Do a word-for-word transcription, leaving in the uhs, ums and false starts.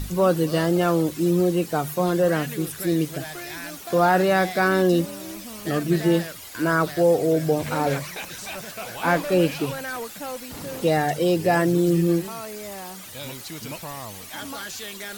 ụbọchị dị anyanwụ ihu dịka four hundred fifty mita, tụgharịa aka nri, nọgide na-akwọ ụgbọ ala aka ekpe ka ị gaa n'ihu.